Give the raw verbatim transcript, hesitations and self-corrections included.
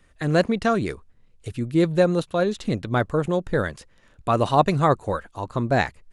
And let me tell you, if you give them the slightest hint of my personal appearance, by the hopping harcourt, I'll come back.